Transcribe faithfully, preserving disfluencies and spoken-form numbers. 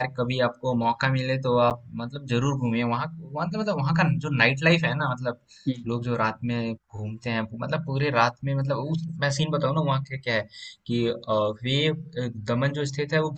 कभी आपको मौका मिले तो आप मतलब जरूर घूमिए वहाँ। मतलब मतलब वहाँ का जो नाइट लाइफ है ना, मतलब हम्म, लोग जो रात में घूमते हैं, मतलब पूरे रात में, मतलब उस मैं सीन बताऊँ ना वहाँ के क्या है कि अ, वे अ, दमन जो स्थित है वो